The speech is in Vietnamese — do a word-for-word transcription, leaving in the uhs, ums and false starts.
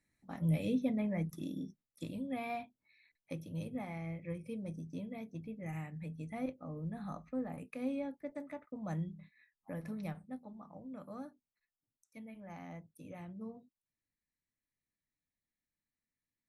bạn nghỉ cho nên là chị chuyển ra. Thì chị nghĩ là rồi khi mà chị chuyển ra chị đi làm thì chị thấy ừ nó hợp với lại cái cái tính cách của mình, rồi thu nhập nó cũng ổn nữa, cho nên là chị làm luôn.